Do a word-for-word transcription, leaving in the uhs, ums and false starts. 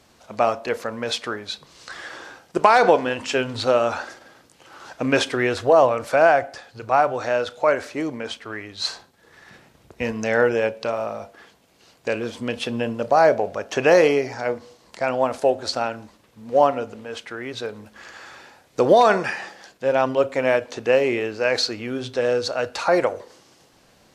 about different mysteries. The Bible mentions uh, a mystery as well. In fact, the Bible has quite a few mysteries in there that uh, that is mentioned in the Bible. But today, I kind of want to focus on one of the mysteries, and the one that I'm looking at today is actually used as a title